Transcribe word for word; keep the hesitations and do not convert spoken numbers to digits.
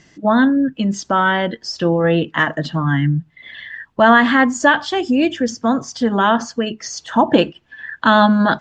one inspired story at a time. Well, I had such a huge response to last week's topic. Um,